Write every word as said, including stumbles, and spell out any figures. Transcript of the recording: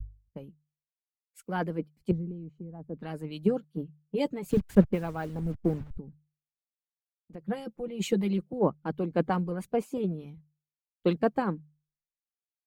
складывать в тяжелеющие раз от раза ведерки и относить к сортировальному пункту. До края поля еще далеко, а только там было спасение. Только там.